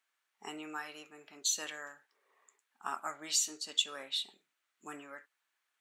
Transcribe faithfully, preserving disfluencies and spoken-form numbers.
And you might even consider uh, a recent situation when you were